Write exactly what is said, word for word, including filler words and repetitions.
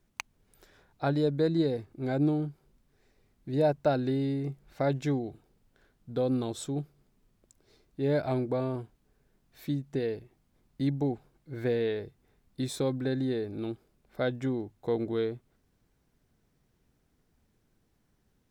Aliabelie nganu viatali faju donosu ye angban fite ibo ve isoblelie nu faju kongwe